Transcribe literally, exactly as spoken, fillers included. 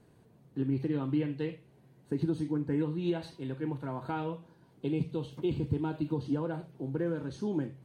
del Ministerio de Ambiente, seiscientos cincuenta y dos días en lo que hemos trabajado en estos ejes temáticos, y ahora un breve resumen